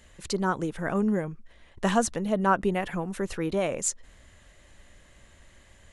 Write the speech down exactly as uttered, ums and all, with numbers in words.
did not leave her own room. The husband had not been at home for three days.